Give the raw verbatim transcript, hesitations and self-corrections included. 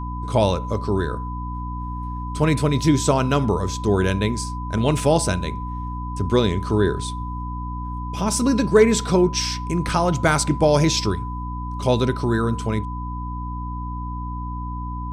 call it a career. twenty twenty-two saw a number of storied endings and one false ending to brilliant careers. Possibly the greatest coach in college basketball history called it a career in twenty twenty.